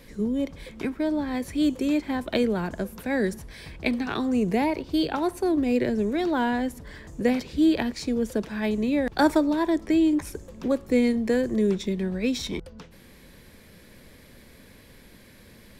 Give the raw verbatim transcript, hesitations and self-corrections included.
to it and realize he did have a lot of firsts. And not only that, he also made us realize that he actually was a pioneer of a lot of things within the new generation.